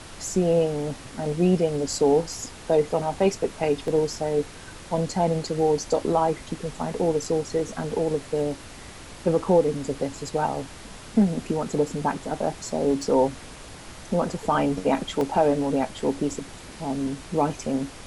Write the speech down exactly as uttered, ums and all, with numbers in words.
seeing and reading the source, both on our Facebook page, but also on turning towards dot life. You can find all the sources and all of the, the recordings of this as well. If you want to listen back to other episodes, or you want to find the actual poem or the actual piece of um, writing